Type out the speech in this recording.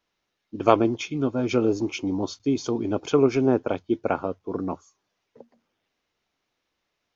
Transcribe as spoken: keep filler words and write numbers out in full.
Dva menší nové železniční mosty jsou i na přeložené trati Praha–Turnov.